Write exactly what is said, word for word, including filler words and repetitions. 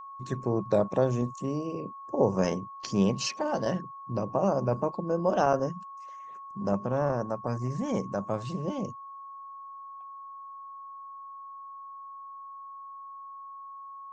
E, tipo, dá pra gente, pô, velho, quinhentos k, né? Dá pra, dá pra comemorar, né? Dá pra, dá pra viver, dá pra viver.